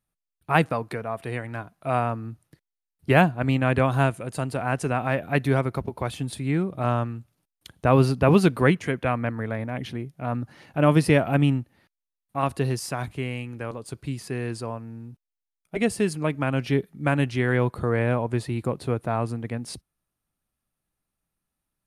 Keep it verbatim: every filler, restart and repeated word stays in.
I felt good after hearing that. Um, yeah, I mean, I don't have a ton to add to that. I, I do have a couple questions for you. Um, that was that was a great trip down memory lane, actually. Um, and obviously, I mean, after his sacking, there were lots of pieces on, I guess, his like manager managerial career. Obviously, he got to a thousand against